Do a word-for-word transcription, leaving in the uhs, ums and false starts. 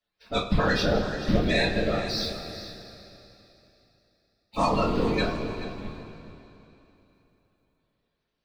The Persia commanded us. Hallelujah.